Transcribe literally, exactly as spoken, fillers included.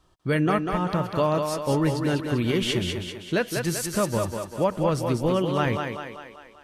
were not part of God's original creation. Let's discover what was the world like.